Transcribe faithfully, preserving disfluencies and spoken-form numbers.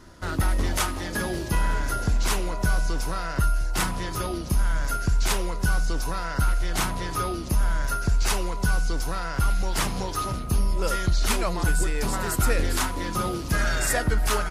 Look, you know who this is. This Tips. seven forty